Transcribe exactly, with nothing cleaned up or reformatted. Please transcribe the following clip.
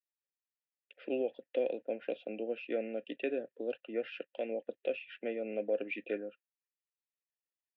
Шул вакытта Алпамша Сандугач янына китә дә болар кояш чыккан вакытта чишмә янына барып җитәләр.